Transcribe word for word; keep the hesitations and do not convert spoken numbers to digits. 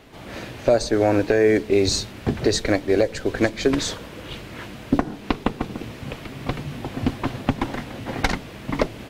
First thing we want to do is disconnect the electrical connections.